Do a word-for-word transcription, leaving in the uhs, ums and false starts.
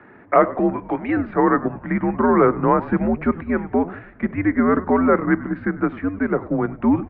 comienza ahora a cumplir un rol no hace mucho tiempo que tiene que ver con la representación de la juventud